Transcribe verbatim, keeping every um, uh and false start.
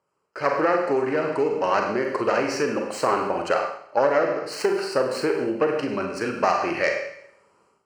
کھپڑا کوڈیا کو بعد میں کھدائی سے نقصان پہنچا اور اب صرف سب سے اوپر کی منزل باقی ہے۔